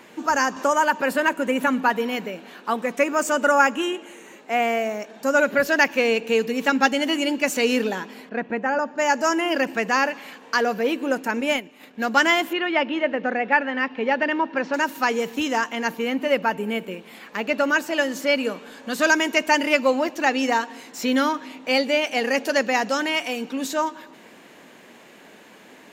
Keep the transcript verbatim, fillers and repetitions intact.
Para todas las personas que utilizan patinete. Aunque estéis vosotros aquí, eh, todas las personas que, que utilizan patinete tienen que seguirla. Respetar a los peatones y respetar a los vehículos también. Nos van a decir hoy aquí desde Torrecárdenas que ya tenemos personas fallecidas en accidentes de patinete. Hay que tomárselo en serio. No solamente está en riesgo vuestra vida, sino el de el resto de peatones e incluso